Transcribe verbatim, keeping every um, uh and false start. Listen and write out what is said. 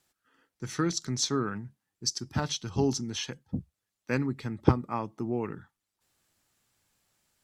The first concern is to patch the holes in the ship, then we can pump out the water.